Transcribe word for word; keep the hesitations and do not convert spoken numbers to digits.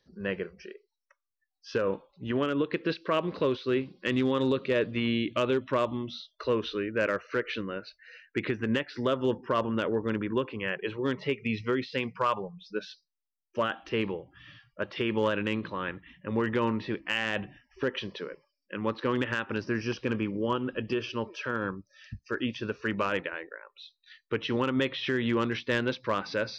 negative g. So you want to look at this problem closely, and you want to look at the other problems closely that are frictionless, because the next level of problem that we're going to be looking at is we're going to take these very same problems, this flat table, a table at an incline, and we're going to add friction to it. And what's going to happen is there's just going to be one additional term for each of the free body diagrams. But you want to make sure you understand this process